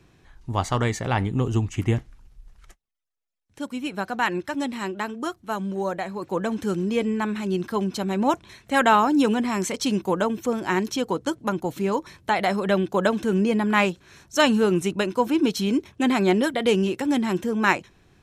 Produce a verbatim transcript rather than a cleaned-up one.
Và sau đây sẽ là những nội dung chi tiết. Thưa quý vị và các bạn, các ngân hàng đang bước vào mùa Đại hội cổ đông thường niên năm hai không hai mốt. Theo đó, nhiều ngân hàng sẽ trình cổ đông phương án chia cổ tức bằng cổ phiếu tại Đại hội đồng cổ đông thường niên năm nay. Do ảnh hưởng dịch bệnh cô vít mười chín, Ngân hàng Nhà nước đã đề nghị các ngân hàng thương mại